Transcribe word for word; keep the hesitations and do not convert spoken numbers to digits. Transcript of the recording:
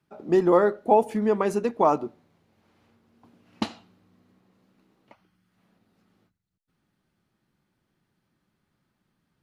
melhor qual filme é mais adequado.